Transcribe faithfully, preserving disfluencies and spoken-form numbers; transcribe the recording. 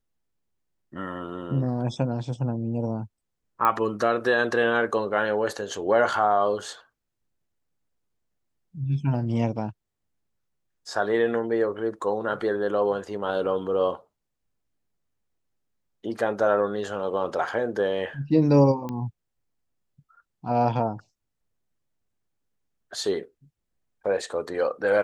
Mm, No, eso no, eso es una mierda. apuntarte a entrenar con Kanye West en su warehouse. Eso es una mierda. Salir en un videoclip con una piel de lobo encima del hombro y cantar al unísono con otra gente. Entiendo. Ajá. Sí, fresco, tío. De